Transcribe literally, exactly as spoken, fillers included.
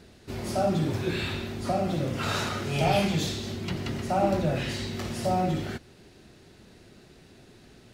さんじゅうろく、さんじゅうなな、さんじゅうなな、さんじゅうはち、さんじゅうきゅう。